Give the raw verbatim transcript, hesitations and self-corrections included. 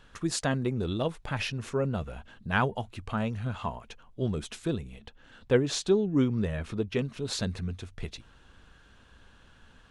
Notwithstanding the love-passion for another now occupying her heart, almost filling it, there is still room there for the gentler sentiment of pity.